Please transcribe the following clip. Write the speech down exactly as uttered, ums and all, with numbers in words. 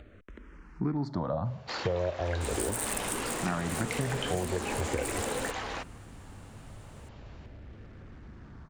Little's daughter, Sarah Ellen Little, married Richard Aldrich McGurdy.